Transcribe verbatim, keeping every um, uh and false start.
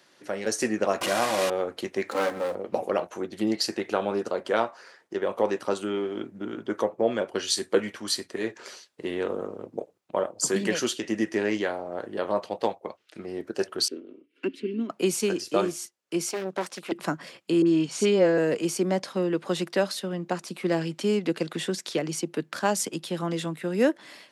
Enfin, il restait des dracars, heu, qui étaient quand même, heu, bon voilà, on pouvait deviner que c'était clairement des dracars. Il y avait encore des traces de de de campement, mais après je sais pas du tout où c'était et heu, bon, voilà, c'est Oui, quelque mais chose qui a été déterré il y a il y a vingt-trente ans, quoi, mais peut-être que c'est absolument et ça a c'est et disparu. c et c'est en particu enfin et c'est, heu et c'est mettre le projecteur sur une particularité de quelque chose qui a laissé peu de traces et qui rend les gens curieux.